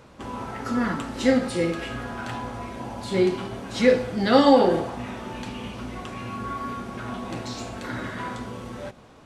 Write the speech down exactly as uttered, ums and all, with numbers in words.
Come on, joke, Jake. Jake, joke. No!